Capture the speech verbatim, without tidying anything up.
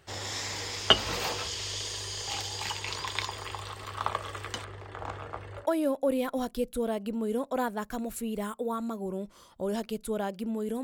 Uyu uria uhakitwo rangi muiro urathaka mubira wa maguru uria uhakitwo rangi muiro